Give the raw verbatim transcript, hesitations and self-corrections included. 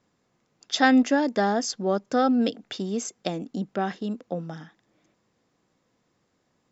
Chandra Das Walter Makepeace and Ibrahim Omar